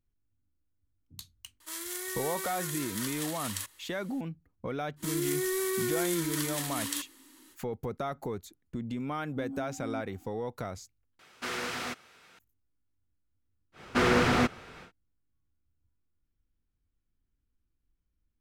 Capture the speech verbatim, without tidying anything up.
For Workers' Day, May first, Segun Olatunji join union march for Port Harcourt to demand better salary for workers.